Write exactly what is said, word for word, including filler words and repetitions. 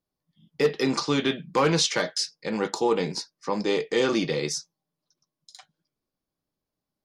It included bonus tracks and recordings from their early days.